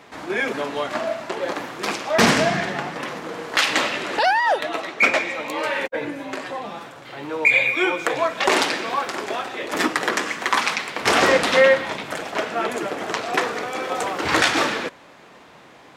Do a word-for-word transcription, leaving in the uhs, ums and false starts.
Lou. No more. I know. Hey, Lou, come on. Watch it. Hey, kid.